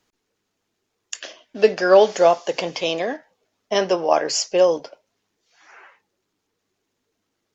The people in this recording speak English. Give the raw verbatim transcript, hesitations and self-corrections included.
The girl dropped the container, and the water spilled.